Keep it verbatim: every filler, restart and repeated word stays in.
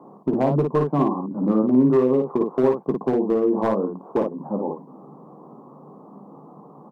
We had to push on, and the remainder of us were forced to pull very hard, sweating heavily.